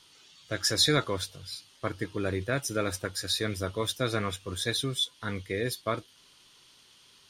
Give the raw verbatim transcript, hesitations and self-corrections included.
Taxació de costes: particularitats de les taxacions de costes en els processos en què és part.